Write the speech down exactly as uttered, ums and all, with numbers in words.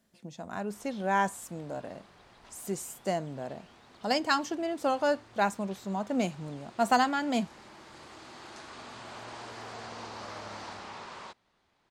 میشم. عروسی رسم داره، سیستم داره. حالا این تموم شد، میریم سراغ رسم و رسومات مهمونی ها. مثلا من مهمون